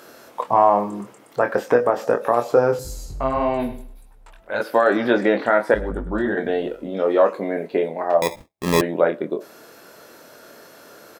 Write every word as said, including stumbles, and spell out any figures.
Um, like a step-by-step process? Um, as far as you just get in contact with the breeder, and then, you know, y'all communicating on how, you know, you like to go.